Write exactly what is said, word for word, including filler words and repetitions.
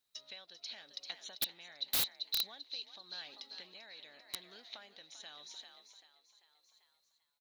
failed attempt at such a marriage. One fateful night, the narrator and Lou find themselves